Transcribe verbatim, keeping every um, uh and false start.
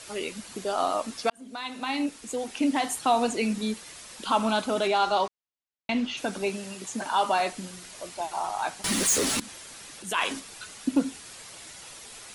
irgendwie da, ich weiß nicht, mein, mein so Kindheitstraum ist irgendwie ein paar Monate oder Jahre auf Mensch verbringen, ein bisschen arbeiten und da einfach ein bisschen sein.